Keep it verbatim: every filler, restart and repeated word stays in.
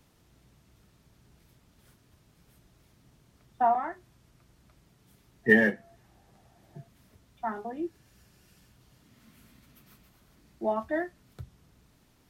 Feller? Here. Trombley? Walker?